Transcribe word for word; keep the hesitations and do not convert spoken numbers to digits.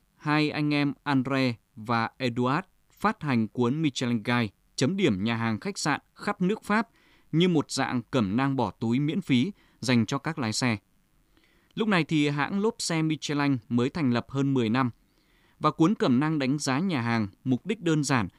hai anh em Andre và Eduard phát hành cuốn Michelin Guide chấm điểm nhà hàng khách sạn khắp nước Pháp như một dạng cẩm nang bỏ túi miễn phí dành cho các lái xe. Lúc này thì hãng lốp xe Michelin mới thành lập hơn mười năm. Và cuốn cẩm nang đánh giá nhà hàng mục đích đơn giản